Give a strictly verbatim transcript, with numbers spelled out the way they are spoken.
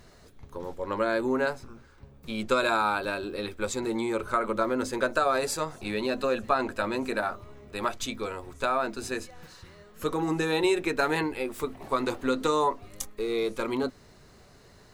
como por nombrar algunas. Y toda la, la, la explosión de New York Hardcore también, nos encantaba eso. Y venía todo el punk también, que era de más chico, que nos gustaba. Entonces fue como un devenir que también eh, fue cuando explotó, eh, terminó